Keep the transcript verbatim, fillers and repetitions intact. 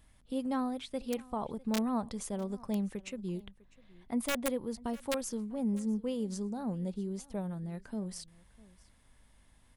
He acknowledged that he had fought with Morant to settle the claim for tribute, and said that it was by force of winds and waves alone that he was thrown on their coast.